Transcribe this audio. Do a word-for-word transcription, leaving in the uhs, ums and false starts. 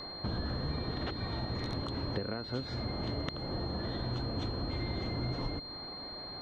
terrazas.